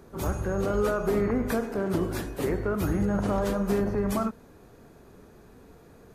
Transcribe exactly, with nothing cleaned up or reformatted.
బట్టలల్ల బీడి కట్టలు చేతనైన సాయం చేసే మన